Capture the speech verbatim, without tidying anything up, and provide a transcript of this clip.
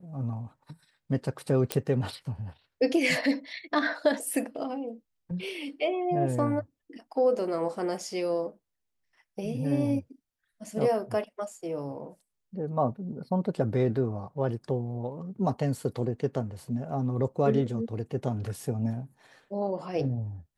あの、めちゃくちゃ受けてましたね。受け、あ、すごい。ええそんなえ高度なお話を。ええええそれは受かりますよ。で、まあ、その時はベイドゥは割と、まあ、点数取れてたんですね。あの、ろく割以上うん。取れてたんですよね。おー、はええい。